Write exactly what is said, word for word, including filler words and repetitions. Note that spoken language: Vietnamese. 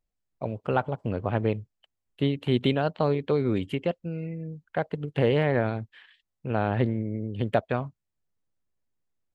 Ông cứ lắc lắc người qua hai bên. Thì thì tí nữa tôi tôi gửi chi tiết các cái tư thế hay là là hình hình tập cho.